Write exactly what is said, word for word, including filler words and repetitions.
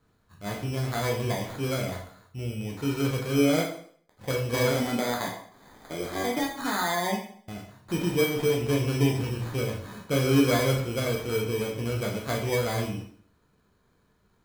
然后今天还有我们老师啊，木木芝芝和哲人，欢迎各位朋友们，大家好。哎，大家好。嗯，这期节目其实我们跟我们录过一次了，但由于聊的实在是这个不能讲的太多，然后